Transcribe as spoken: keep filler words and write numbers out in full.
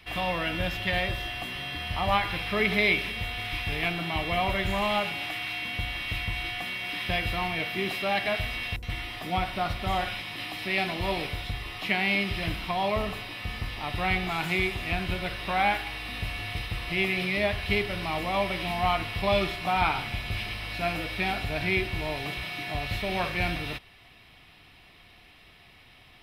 Color in this case. I like to preheat the end of my welding rod. It takes only a few seconds. Once I start seeing a little change in color, I bring my heat into the crack, heating it, keeping my welding rod close by so the, the heat will absorb into the